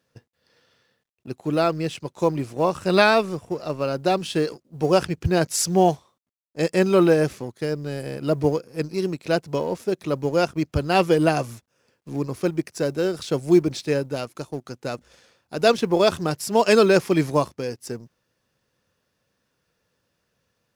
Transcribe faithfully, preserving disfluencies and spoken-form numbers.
לכולם יש מקום לברוח אליו, אבל אדם שבורח מפני עצמו, אין לו לאיפה, כן? לבור... אין עיר מקלט באופק, לבורח מפניו אליו, והוא נופל בקצה הדרך, שבוי בין שתי ידיו, ככה הוא כתב. אדם שבורח מעצמו, אין לו לאיפה לברוח בעצם.